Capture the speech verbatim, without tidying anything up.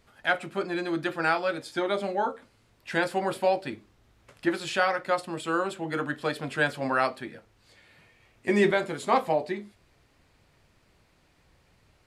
After putting it into a different outlet, it still doesn't work? Transformer's faulty. Give us a shout at customer service. We'll get a replacement transformer out to you. In the event that it's not faulty,